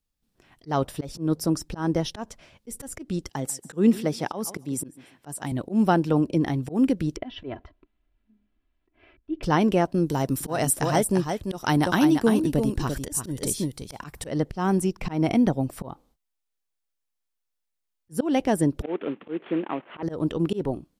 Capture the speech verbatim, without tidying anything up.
Laut Flächennutzungsplan der Stadt ist das Gebiet als Grünfläche ausgewiesen, was eine Umwandlung in ein Wohngebiet erschwert. Die Kleingärten bleiben vorerst, vorerst erhalten, erhalten, doch eine, doch Einigung, eine Einigung über die Pacht, über die Pacht ist, nötig. ist nötig. Der aktuelle Plan sieht keine Änderung vor. So lecker sind Brot und Brötchen aus Halle und Umgebung.